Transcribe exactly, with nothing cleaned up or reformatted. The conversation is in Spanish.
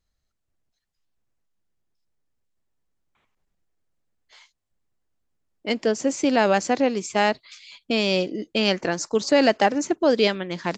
Entonces, si la vas a realizar eh, en el transcurso de la tarde, se podría manejar